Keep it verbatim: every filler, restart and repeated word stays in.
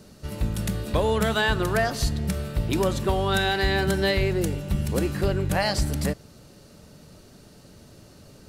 Bolder than the rest, he was going in the Navy, but he couldn't pass the test.